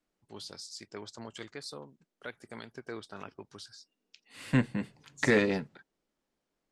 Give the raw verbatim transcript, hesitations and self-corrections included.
Pupusas. Si te gusta mucho el queso, prácticamente te gustan las pupusas. Qué Sí, bien.